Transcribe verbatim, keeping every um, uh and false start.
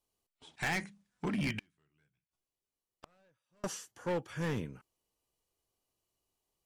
Hank, what do you do for a living? I huff propane.